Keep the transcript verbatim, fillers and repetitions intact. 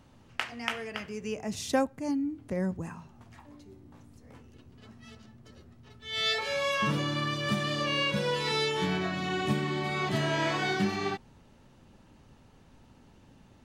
And now we're going to do the Ashokan Farewell.